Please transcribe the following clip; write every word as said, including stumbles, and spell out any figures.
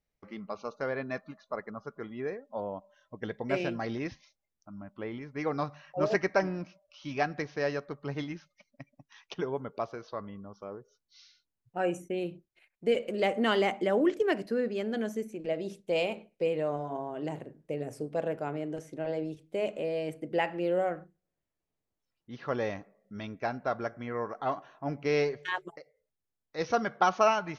que pasaste a ver en Netflix para que no se te olvide o, o que le pongas sí. en my list, en my playlist. Digo, no, no sé qué tan gigante sea ya tu playlist, que luego me pasa eso a mí, ¿no sabes? Ay, sí. De, la, no, la, la última que estuve viendo, no sé si la viste, pero la, te la súper recomiendo si no la viste, es The Black Mirror. Híjole, me encanta Black Mirror, aunque esa me pasa